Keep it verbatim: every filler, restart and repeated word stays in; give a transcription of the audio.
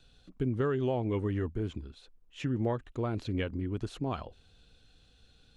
"Been very long over your business," she remarked, glancing at me with a smile.